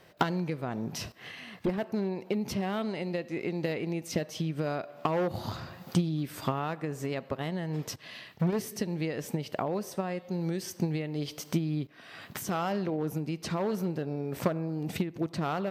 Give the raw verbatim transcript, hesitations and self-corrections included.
angewandt. Wir hatten intern in der, in der Initiative auch die Frage sehr brennend, müssten wir es nicht ausweiten, müssten wir nicht die zahllosen, die Tausenden von viel brutaleren